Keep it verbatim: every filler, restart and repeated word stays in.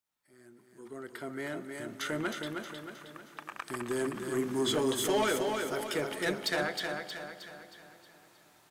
And we're going to come in and trim it, trim it, trim it, trim it, and then remove the foil I've kept intact.